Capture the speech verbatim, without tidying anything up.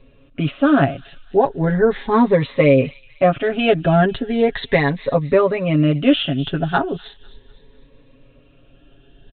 Besides, what would her father say after he had gone to the expense of building an addition to the house?